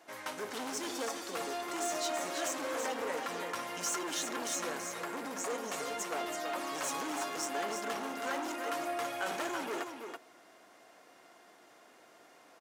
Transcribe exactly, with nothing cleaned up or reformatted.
Вы привезете оттуда тысячи прекрасных фотографий, и все ваши друзья будут завидовать вам, ведь вы узнали другую планету. А в дорогу